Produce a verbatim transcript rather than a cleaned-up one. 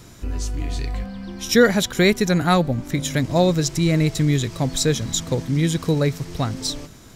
This music. Stuart has created an album featuring all of his D N A to Music compositions called Musical Life of Plants.